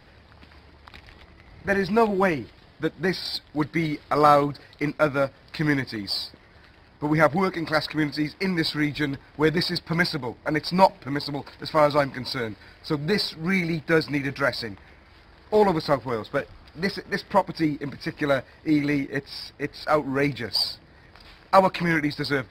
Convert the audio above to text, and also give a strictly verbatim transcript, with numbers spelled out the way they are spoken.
There is no way that this would be allowed in other communities. But we have working class communities in this region where this is permissible, and it's not permissible as far as I'm concerned. So this really does need addressing all over South Wales, but this this property in particular, Ely, it's it's outrageous. Our communities deserve